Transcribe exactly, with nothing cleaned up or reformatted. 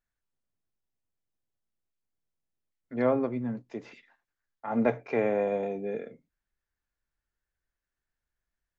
يلا بينا نبتدي. عندك آه،